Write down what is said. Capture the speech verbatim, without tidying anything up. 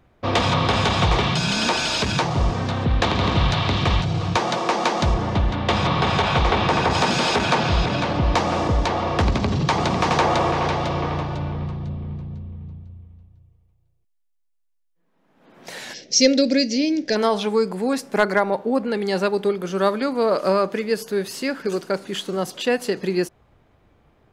Всем добрый день, канал «Живой гвоздь», программа «Одна». Меня зовут Ольга Журавлева. Приветствую всех. И вот как пишут у нас в чате, приветствую.